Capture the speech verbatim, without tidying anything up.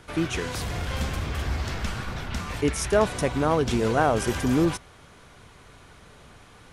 Features. Its stealth technology allows it to move